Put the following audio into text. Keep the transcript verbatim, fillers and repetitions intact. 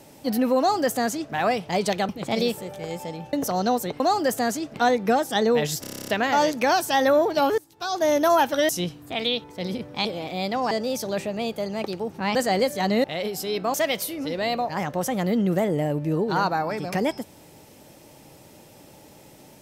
Il y a du nouveau monde de ce temps-ci? Ben oui. Hey, je regarde. Salut. Salut. Son nom, c'est... Au monde de ce temps-ci? Olga Salo. Ben justement. Olga Salo. Donc, tu parles d'un nom affreux. Si. Salut. Salut. Un, un nom à donner sur le chemin tellement qu'il est beau. Ouais. Là, ça liste, il y en a une. Hey, c'est bon. Savais-tu? C'est bien bon. Ah, en passant, il y en a une nouvelle là, au bureau. Ah, là. Ben oui. Ben Colette.